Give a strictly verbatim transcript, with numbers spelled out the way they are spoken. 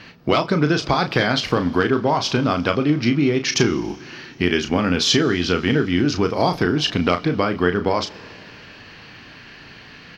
Welcome to this podcast from Greater Boston on W G B H two. It is one in a series of interviews with authors conducted by Greater Boston.